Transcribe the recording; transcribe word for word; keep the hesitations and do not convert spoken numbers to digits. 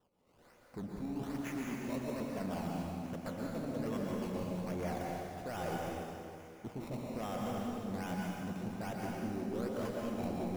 Kung bago magtamaan sa pagitan ng dalawang mga kaya try, isa sa promise na nagsasabing i-work out ang bago